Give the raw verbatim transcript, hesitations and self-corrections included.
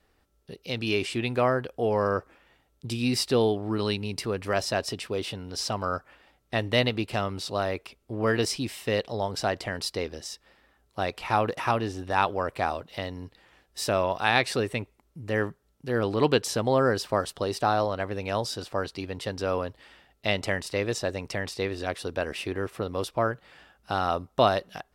N B A shooting guard, or do you still really need to address that situation in the summer? And then it becomes like, where does he fit alongside Terrence Davis? Like, how how does that work out? And so I actually think they're they're a little bit similar as far as play style and everything else, as far as DiVincenzo and, and Terrence Davis. I think Terrence Davis is actually a better shooter for the most part. Uh, but